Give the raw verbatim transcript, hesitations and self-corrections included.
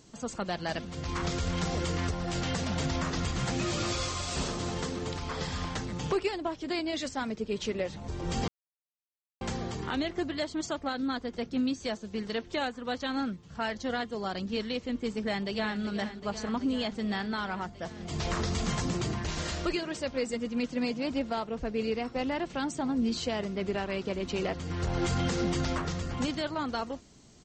Asos xabarlari. Bugün Bakıda enerji samiti keçirilir. Amerika Birləşmiş Ştatlarının ATƏT-dəki missiyası bildirib ki, Azərbaycanın xarici radioların yerli F M tezliklərində yayımını məhdudlaşdırmaq niyyətindən narahatdır. Bugün Rusiya prezidenti Dmitri Medvedev və Avropa Birliyi rəhbərləri Fransanın Nice şəhərində bir araya gələcəklər. Niderland Avropa